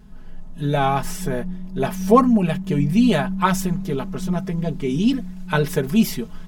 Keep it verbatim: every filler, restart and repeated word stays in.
las, eh, las fórmulas que hoy día hacen que las personas tengan que ir al servicio